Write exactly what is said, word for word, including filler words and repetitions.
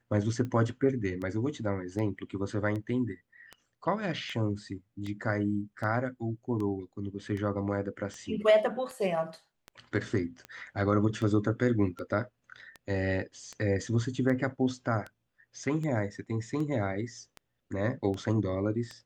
mas você pode perder. Mas eu vou te dar um exemplo que você vai entender. Qual é a chance de cair cara ou coroa quando você joga a moeda pra cima? Cinquenta por cento. Perfeito. Agora eu vou te fazer outra pergunta, tá? É, é, se você tiver que apostar cem reais, você tem cem reais, né? Ou cem dólares,